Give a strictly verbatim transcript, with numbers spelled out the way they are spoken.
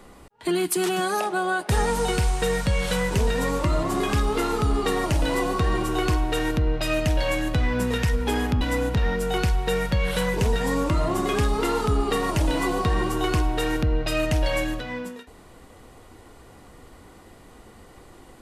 Летели облака.